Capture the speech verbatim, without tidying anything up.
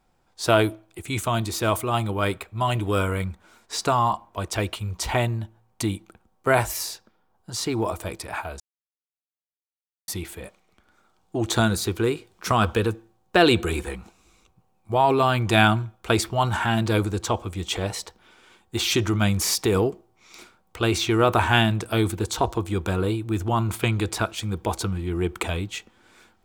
So if you find yourself lying awake, mind whirring, start by taking ten deep breaths and see what effect it has. See fit. Alternatively, try a bit of belly breathing. While lying down, place one hand over the top of your chest. This should remain still. Place your other hand over the top of your belly with one finger touching the bottom of your rib cage.